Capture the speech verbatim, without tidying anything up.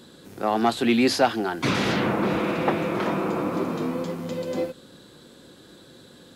Baka masulilisah ngan.